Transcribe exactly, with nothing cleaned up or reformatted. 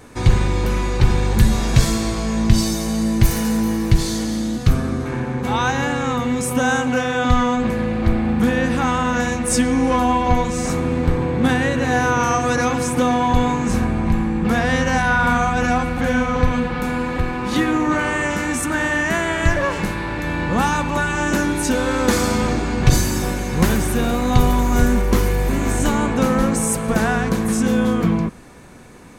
I am standing behind two walls, made out of stones, made out of you. You raised me, I blend too. We're still lonely, it's under respect too.